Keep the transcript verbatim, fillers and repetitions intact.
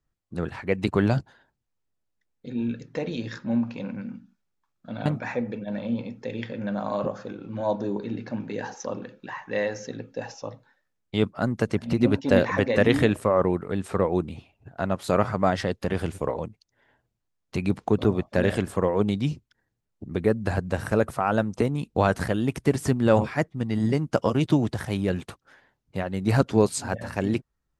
لو الحاجات دي كلها. التاريخ ممكن. انا من- بحب ان انا ايه التاريخ، ان انا اقرا في الماضي وايه اللي كان بيحصل، الاحداث اللي بتحصل. يبقى انت يعني تبتدي بالت... ممكن الحاجة بالتاريخ دي. الفرعون الفرعوني. انا بصراحة بعشق التاريخ الفرعوني. تجيب كتب اه التاريخ لا. الفرعوني دي، بجد هتدخلك في عالم تاني، وهتخليك ترسم لوحات من اللي انت قريته وتخيلته. يعني دي هتوص لا دي هتخليك